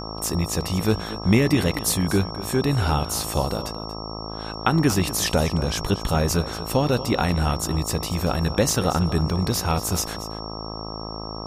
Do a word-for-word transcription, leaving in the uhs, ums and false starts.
Initiative mehr Direktzüge für den Harz fordert. Angesichts steigender Spritpreise fordert die Einharz-Initiative eine bessere Anbindung des Harzes